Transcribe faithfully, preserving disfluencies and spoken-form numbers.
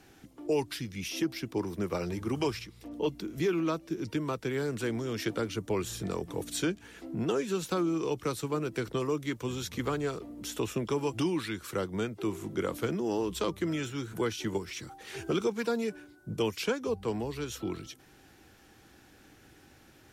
Oczywiście przy porównywalnej grubości. Od wielu lat tym materiałem zajmują się także polscy naukowcy. No i zostały opracowane technologie pozyskiwania stosunkowo dużych fragmentów grafenu o całkiem niezłych właściwościach. No tylko pytanie, do czego to może służyć?